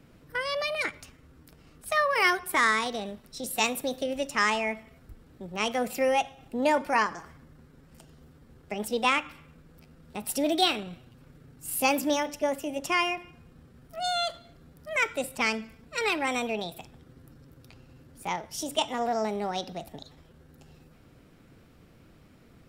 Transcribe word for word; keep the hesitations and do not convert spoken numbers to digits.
Or am I not? So we're outside, and she sends me through the tire. And I go through it, no problem. Brings me back. Let's do it again. Sends me out to go through the tire. Eh, not this time. And I run underneath it. So she's getting a little annoyed with me.